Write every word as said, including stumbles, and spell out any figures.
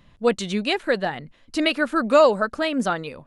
What did you give her then, to make her forgo her claims on you?